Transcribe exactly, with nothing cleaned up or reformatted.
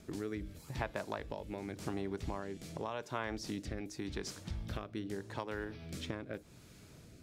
really had that light bulb moment for me with Mari. A lot of times you tend to just copy your color chant.